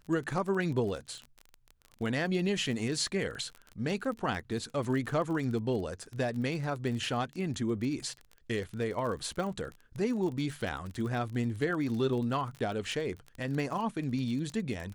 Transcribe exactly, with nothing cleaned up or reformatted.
Recovering bullets. When ammunition is scarce, make a practice of recovering the bullets that may have been shot into a beast. If they are of spelter, they will be found to have been very little knocked out of shape and may often be used again